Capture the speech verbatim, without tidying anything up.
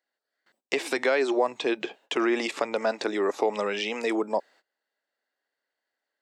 if the guys wanted to really fundamentally reform the regime, they would not